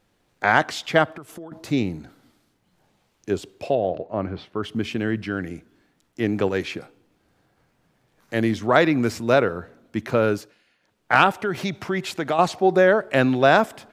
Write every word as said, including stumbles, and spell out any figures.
Acts chapter fourteen is Paul on his first missionary journey in Galatia. And he's writing this letter because after he preached the gospel there and left,